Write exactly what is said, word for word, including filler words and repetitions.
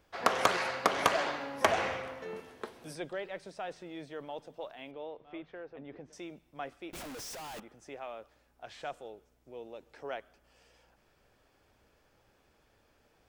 This is a great exercise to use your multiple angle features, and you can see my feet from the side. You can see how a, a shuffle will look correct.